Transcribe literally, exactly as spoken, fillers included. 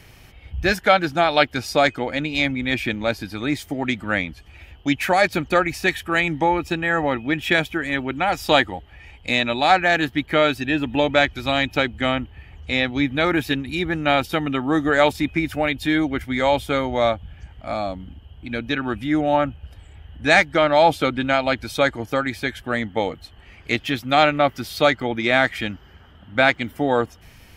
This gun does not like to cycle any ammunition unless it's at least forty grains. We tried some thirty-six grain bullets in there with Winchester and it would not cycle. And a lot of that is because it is a blowback design type gun. And we've noticed in even uh, some of the Ruger L C P twenty-two, which we also uh, um, you know, did a review on, that gun also did not like to cycle thirty-six grain bullets. It's just not enough to cycle the action back and forth